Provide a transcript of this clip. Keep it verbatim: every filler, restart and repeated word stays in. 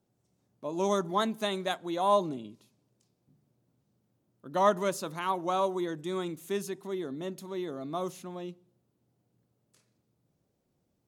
But Lord, one thing that we all need, regardless of how well we are doing physically or mentally or emotionally,